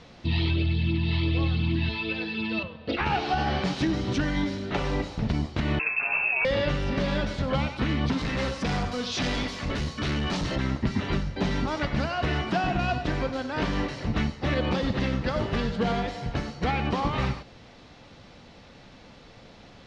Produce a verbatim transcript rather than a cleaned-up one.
I like to dream. Yes, yes, sir, I dream to be a sound machine. On a cloudy night, I'm tripping the night. Any place you go is right, right, bar.